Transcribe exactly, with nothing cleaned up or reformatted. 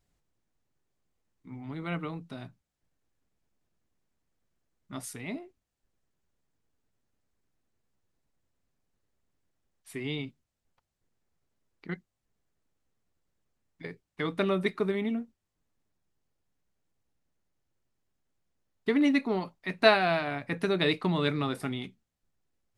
Muy buena pregunta. No sé. Sí. ¿Qué- ¿Te, te gustan los discos de vinilo? ¿Qué opinas de como esta, este tocadisco moderno de Sony?